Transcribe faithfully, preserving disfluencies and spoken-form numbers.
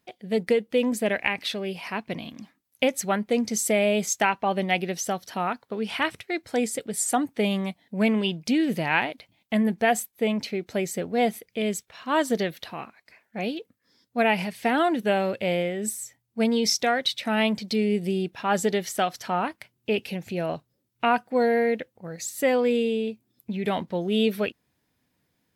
the good things that are actually happening. It's one thing to say, stop all the negative self-talk, but we have to replace it with something when we do that. And the best thing to replace it with is positive talk, right? What I have found, though, is when you start trying to do the positive self-talk, it can feel awkward or silly. You don't believe what